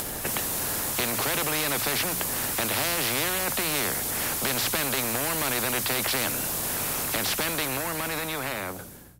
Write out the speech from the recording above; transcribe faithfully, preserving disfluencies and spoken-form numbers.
Incredibly inefficient, and has year after year been spending more money than it takes in. And spending more money than you have